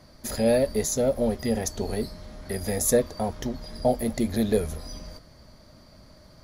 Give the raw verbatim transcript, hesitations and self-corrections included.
Frères et sœurs ont été restaurés et vingt-sept en tout ont intégré l'œuvre.